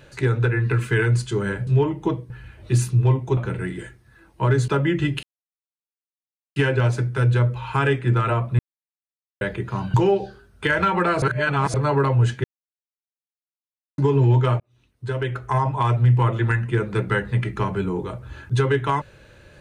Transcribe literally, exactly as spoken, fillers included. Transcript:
के अंदर इंटरफेरेंस जो है मुल्क को इस मुल्क को कर रही है, और इस तभी ठीक किया जा सकता है जब हर एक इदारा अपने के काम को कहना बड़ा कहना बड़ा मुश्किल होगा जब एक आम आदमी पार्लियामेंट के अंदर बैठने के काबिल होगा, जब एक आम